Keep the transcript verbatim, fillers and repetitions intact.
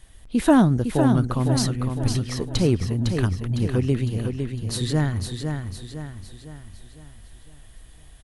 He found the he former commissary of police at table in the company of Olivier and Suzanne.